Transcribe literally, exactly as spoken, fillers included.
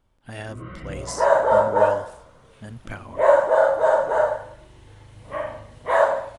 I have a place and wealth and power.